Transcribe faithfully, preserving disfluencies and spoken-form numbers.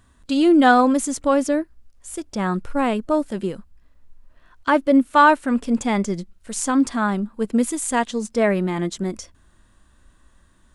Do you know, Missus Poyser? Sit down, pray, both of you. I've been far from contented for some time with Missus Satchel's dairy management.